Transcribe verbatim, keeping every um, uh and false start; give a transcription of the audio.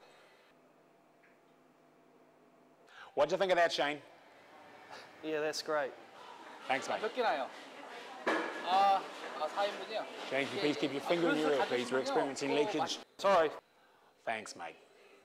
What'd you think of that, Shane? Yeah, that's great. Thanks, mate. 몇 개나요? 아, 사 인분이요? Shane, can you please keep your finger in your ear, please? We're experiencing leakage. Sorry. Thanks, mate.